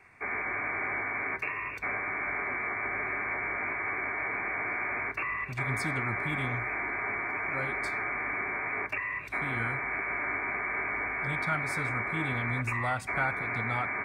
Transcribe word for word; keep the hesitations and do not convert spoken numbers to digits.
As you can see, the repeating right here. Anytime it says repeating, it means the last packet did not